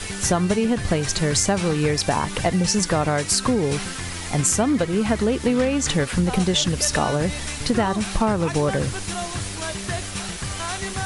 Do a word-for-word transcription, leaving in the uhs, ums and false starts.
Somebody had placed her several years back at Missus Goddard's school, and somebody had lately raised her from the condition of scholar to that of parlour boarder.